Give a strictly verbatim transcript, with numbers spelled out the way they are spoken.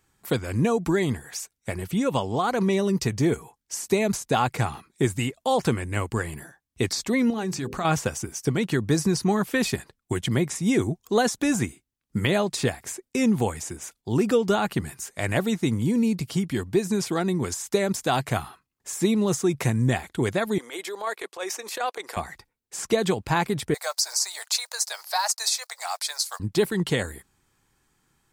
for the no-brainers. And if you have a lot of mailing to do, Stamps dot com is the ultimate no-brainer. It streamlines your processes to make your business more efficient, which makes you less busy. Mail checks, invoices, legal documents, and everything you need to keep your business running with Stamps dot com. Seamlessly connect with every major marketplace and shopping cart. Schedule package pickups and see your cheapest and fastest shipping options from different carriers.